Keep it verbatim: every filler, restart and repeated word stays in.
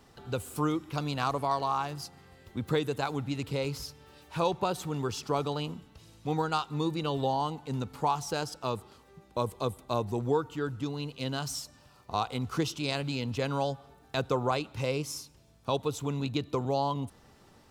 the fruit coming out of our lives. We pray that that would be the case. Help us when we're struggling, when we're not moving along in the process of, of, of, of the work you're doing in us, uh, in Christianity in general, at the right pace. Help us when we get the wrong